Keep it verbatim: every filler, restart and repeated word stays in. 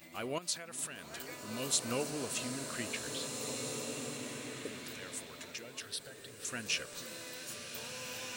I once had a friend, the most noble of human creatures. Therefore, to judge respecting friendship